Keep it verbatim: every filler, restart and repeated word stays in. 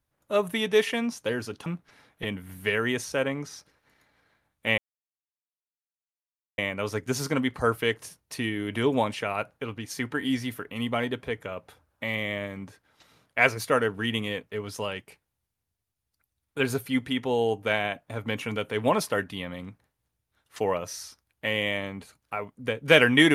of the editions. There's a ton in various settings. And, and I was like, this is going to be perfect to do a one-shot. It'll be super easy for anybody to pick up. And as I started reading it, it was like, there's a few people that have mentioned that they want to start DMing for us, and I that, that are new to